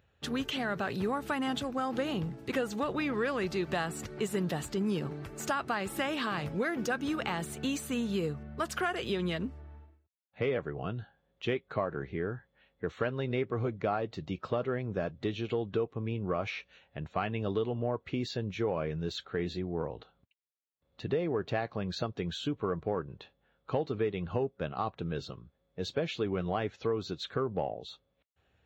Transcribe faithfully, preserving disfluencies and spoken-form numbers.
We care about your financial well-being because what we really do best is invest in you. Stop by, say hi. We're W S E C U. Let's credit union. Hey everyone, Jake Carter here, your friendly neighborhood guide to decluttering that digital dopamine rush and finding a little more peace and joy in this crazy world. Today we're tackling something super important, cultivating hope and optimism, especially when life throws its curveballs.